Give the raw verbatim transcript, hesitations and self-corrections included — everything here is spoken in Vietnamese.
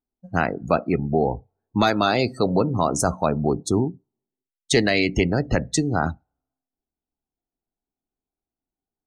hại và yểm bùa, mãi mãi không muốn họ ra khỏi bùa chú. Chuyện này thì nói thật chứ hả?